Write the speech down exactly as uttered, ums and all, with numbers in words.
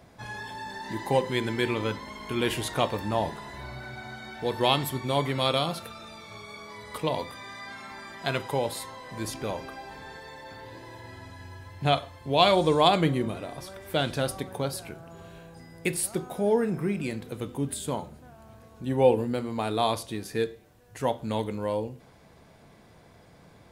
You caught me in the middle of a delicious cup of nog. What rhymes with nog, you might ask? Clog. And of course, this dog. Now, why all the rhyming, you might ask? Fantastic question. It's the core ingredient of a good song. You all remember my last year's hit, Drop Nog and Roll?